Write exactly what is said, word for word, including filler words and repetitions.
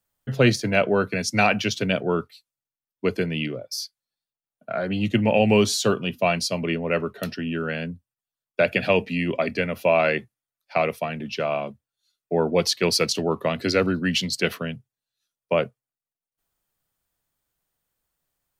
place to network, and it's not just a network within the U S. I mean, you can almost certainly find somebody in whatever country you're in that can help you identify how to find a job or what skill sets to work on, because every region's different. But